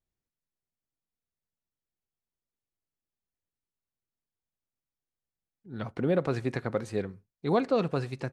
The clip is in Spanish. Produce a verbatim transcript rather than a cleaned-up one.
Los primeros pacifistas que aparecieron. Igual todos los pacifistas